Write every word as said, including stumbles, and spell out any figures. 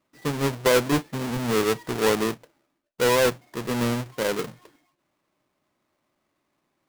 It was widely seen in Europe to violate the right to remain silent.